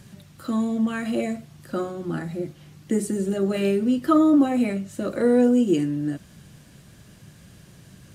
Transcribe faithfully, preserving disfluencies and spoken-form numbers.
Comb our hair, comb our hair. This is the way we comb our hair so early in the